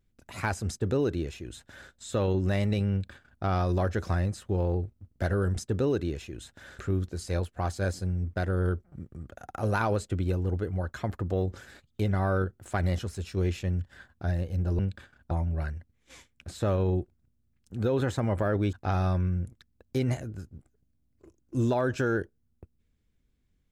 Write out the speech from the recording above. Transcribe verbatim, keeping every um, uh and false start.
has some stability issues. So landing uh, larger clients will better stability issues, improve the sales process, and better allow us to be a little bit more comfortable in our financial situation uh, in the long, long run. So those are some of our weak um, in larger